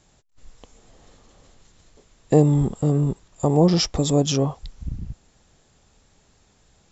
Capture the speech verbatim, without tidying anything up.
эм эм а можешь позвать жо